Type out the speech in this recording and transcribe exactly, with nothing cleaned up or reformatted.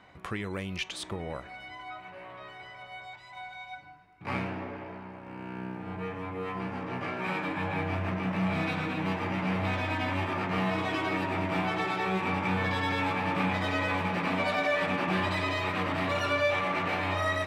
Pre-arranged score.